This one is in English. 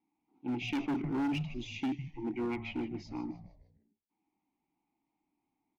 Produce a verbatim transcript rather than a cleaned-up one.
And the shepherd urged his sheep in the direction of the sun.